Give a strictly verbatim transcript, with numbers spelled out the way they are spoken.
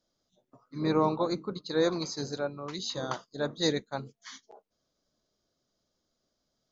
imirongo ikurikira yo mu Isezerano Rishya irabyerekana